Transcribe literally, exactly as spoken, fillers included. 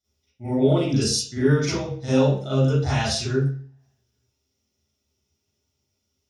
We're wanting the spiritual health of the pastor.